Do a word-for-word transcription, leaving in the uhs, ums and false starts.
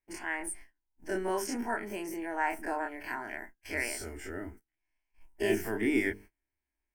times, the most important things in your life go on your calendar, period. So true. And if, for me,